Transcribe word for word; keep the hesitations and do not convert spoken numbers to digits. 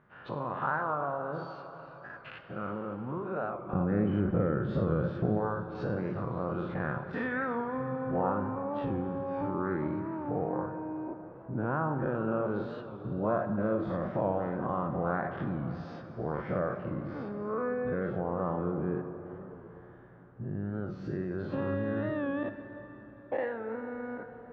So highlights, uh, move up a major third, so there's four semitones count. Two, one, two, three, four. Now I'm going to notice what notes are falling on black keys or sharp keys. There's one, I'll move it. And let's see this one here.